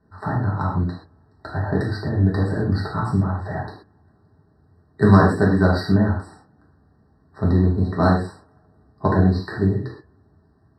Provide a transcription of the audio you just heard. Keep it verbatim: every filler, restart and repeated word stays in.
Feierabend, drei Haltestellen mit derselben Straßenbahn fährt. Immer ist da dieser Schmerz, von dem ich nicht weiß, ob er mich quält